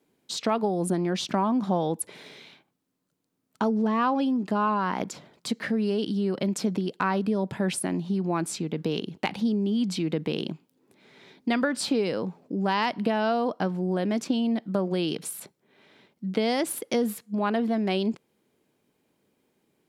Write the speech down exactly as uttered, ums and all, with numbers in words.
struggles and your strongholds, allowing God to create you into the ideal person He wants you to be, that He needs you to be. Number two, let go of limiting beliefs. This is one of the main